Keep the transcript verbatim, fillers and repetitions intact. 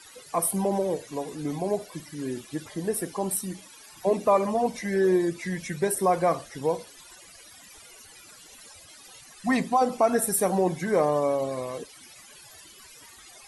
à ce moment, le moment que tu es déprimé, c'est comme si mentalement tu es, tu, tu baisses la garde, tu vois. Oui, pas, pas nécessairement dû à,